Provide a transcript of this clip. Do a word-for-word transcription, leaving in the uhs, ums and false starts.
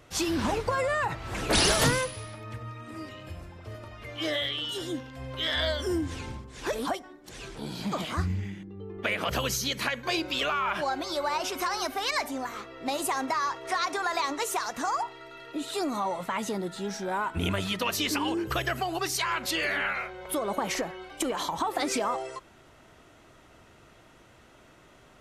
惊鸿贯日。嘿嘿。啊！背后偷袭太卑鄙了。我们以为是苍蝇飞了进来，没想到抓住了两个小偷。幸好我发现的及时。你们以多欺少，嗯、快点放我们下去！做了坏事就要好好反省。